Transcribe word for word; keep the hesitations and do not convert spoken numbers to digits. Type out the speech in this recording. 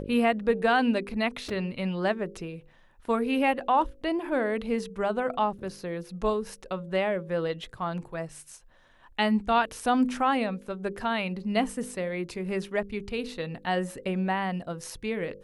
He had begun the connection in levity, for he had often heard his brother officers boast of their village conquests, and thought some triumph of the kind necessary to his reputation as a man of spirit.